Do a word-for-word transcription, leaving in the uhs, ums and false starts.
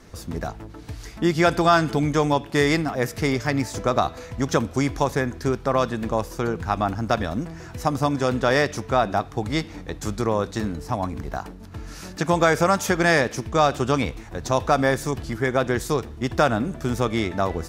습니다. 이 기간 동안 동종업계인 에스케이하이닉스 주가가 육 점 구이 퍼센트 떨어진 것을 감안한다면 삼성전자의 주가 낙폭이 두드러진 상황입니다. 증권가에서는 최근에 주가 조정이 저가 매수 기회가 될 수 있다는 분석이 나오고 있습니다.